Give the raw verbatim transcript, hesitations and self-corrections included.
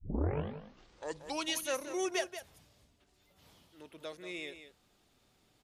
Адониса рубят! Ну тут должны